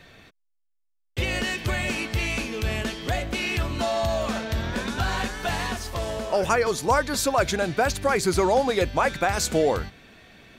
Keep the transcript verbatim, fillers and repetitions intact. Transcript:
Ohio's largest selection and best prices are only at Mike Bass Ford.